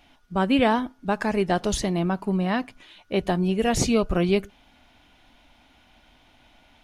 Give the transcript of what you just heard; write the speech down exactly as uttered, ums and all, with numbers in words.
Badira bakarrik datozen emakumeak eta migrazio proiektu